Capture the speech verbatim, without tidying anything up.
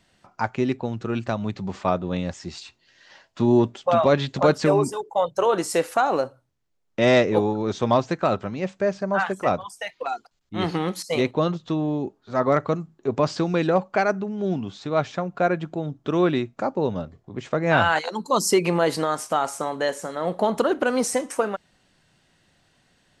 Aquele controle tá muito bufado, hein, assiste. Tu, tu, tu Qual? pode, tu Quando pode ser você um. usa o controle, você fala? É, Ou- eu, eu sou mouse e teclado. Pra mim, F P S é mouse e Ah, você é teclado. mouse e teclado. Isso. Uhum, E aí, sim. quando tu. Agora, quando eu posso ser o melhor cara do mundo, se eu achar um cara de controle, acabou, mano. O bicho vai ganhar. Ah, eu não consigo imaginar uma situação dessa, não. O controle pra mim sempre foi mais.